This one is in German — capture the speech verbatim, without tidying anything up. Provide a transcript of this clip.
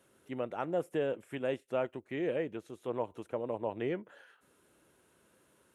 jemand anders, der vielleicht sagt, okay, hey, das ist doch noch, das kann man doch noch nehmen.